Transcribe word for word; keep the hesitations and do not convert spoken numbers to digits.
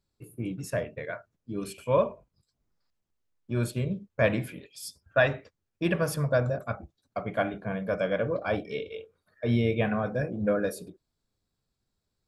ही decide देगा used for used in paddy fields right ඊට පස්සේ මොකද්ද අපි අපි කලින් කතා කරපු I A A I A A කියන්නේ මොකද්ද indole acidic